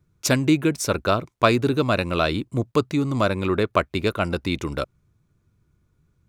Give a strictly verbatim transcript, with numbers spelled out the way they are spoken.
ചണ്ഡീഗഡ് സർക്കാർ പൈതൃക മരങ്ങളായി മുപ്പത്തിയൊന്ന് മരങ്ങളുടെ പട്ടിക കണ്ടെത്തിയിട്ടുണ്ട്.